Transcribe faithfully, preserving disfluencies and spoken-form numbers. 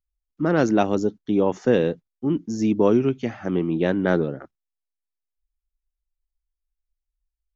من از لحاظ قیافه اون زیبایی رو که همه میگن ندارم.